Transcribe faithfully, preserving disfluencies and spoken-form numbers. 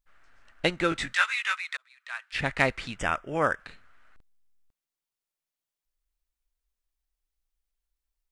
and go to w w w dot check I P dot org.